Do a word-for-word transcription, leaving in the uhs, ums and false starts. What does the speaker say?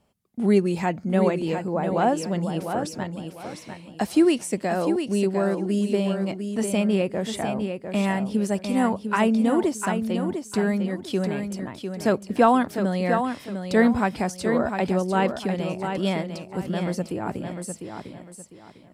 really had no really idea had who no I was when he first met me. A few weeks ago, few weeks we, ago were leaving we were leaving the San Diego show, San Diego and show. he was like, you know, I like, noticed something I noticed during your Q and A tonight. Q and A so tonight. if y'all aren't familiar, so aren't familiar during podcast tour, I do a live Q and A at the end with members of the audience.